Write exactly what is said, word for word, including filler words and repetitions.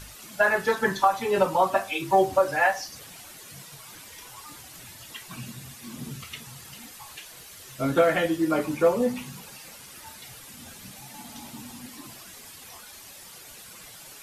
that have just been touching in the month of April possessed? I'm sorry, I handed you my controller?